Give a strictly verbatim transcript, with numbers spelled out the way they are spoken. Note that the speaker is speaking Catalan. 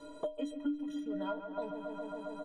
és proporcional al